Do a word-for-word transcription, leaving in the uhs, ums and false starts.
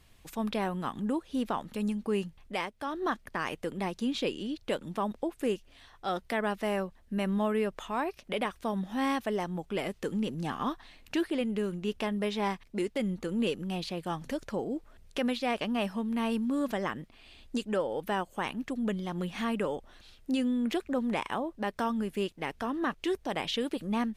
Phong trào ngọn đuốc hy vọng cho nhân quyền đã có mặt tại tượng đài chiến sĩ trận vong Úc Việt ở Caravel Memorial Park để đặt vòng hoa và làm một lễ tưởng niệm nhỏ trước khi lên đường đi Canberra biểu tình tưởng niệm ngày Sài Gòn thất thủ. Canberra cả ngày hôm nay mưa và lạnh, nhiệt độ vào khoảng trung bình là mười hai độ, nhưng rất đông đảo bà con người Việt đã có mặt trước tòa đại sứ Việt Nam